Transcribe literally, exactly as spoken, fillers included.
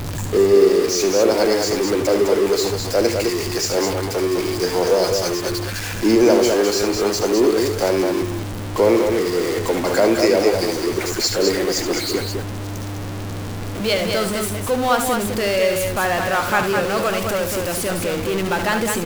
eh, sino de las áreas de salud mental de algunos hospitales que, que sabemos que están desbordadas. Y la mayoría de los centros de salud están con, eh, con vacante, digamos, de, de profesionales en la psicología. Bien, entonces, ¿cómo hacen ustedes para trabajar, digo, ¿no? con esta situación que tienen vacantes?